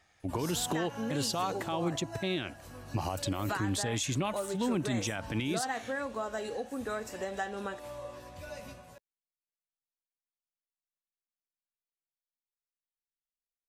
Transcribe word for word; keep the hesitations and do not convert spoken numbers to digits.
go to school at Asakawa, Japan. Mahata-nan-kun says she's not fluent in Japanese. Lord, I pray, oh God, that you open doors for them that no man